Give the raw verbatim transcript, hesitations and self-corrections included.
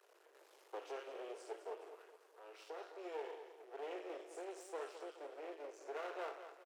pa čak i vinske potvore. A šta ti je vrijedi cesta, šta ti vrijedi zgrada,